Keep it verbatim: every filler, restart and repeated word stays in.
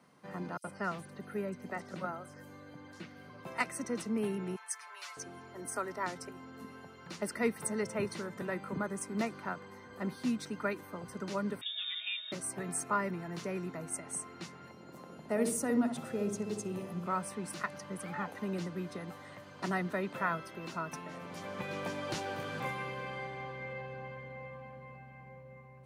and ourselves to create a better world. Exeter to me means community and solidarity. As co-facilitator of the local Mothers Who Make Club, I'm hugely grateful to the wonderful mothers who inspire me on a daily basis. There is so much creativity and grassroots activism happening in the region, and I'm very proud to be a part of it.